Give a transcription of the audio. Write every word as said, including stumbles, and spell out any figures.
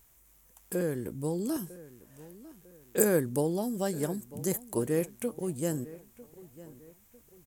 Ølbolle. Ølbollene var jevnt dekorerte og